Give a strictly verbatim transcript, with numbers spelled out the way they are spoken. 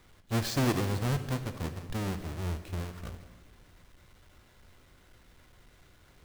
You see, it was not difficult to do where the word came from.